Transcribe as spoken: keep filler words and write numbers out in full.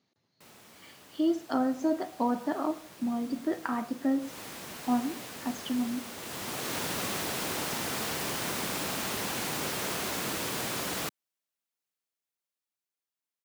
He is also the author of multiple articles on astronomy.